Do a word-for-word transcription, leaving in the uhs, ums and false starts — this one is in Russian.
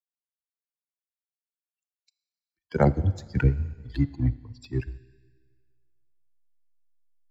Петроградский район, элитные квартиры.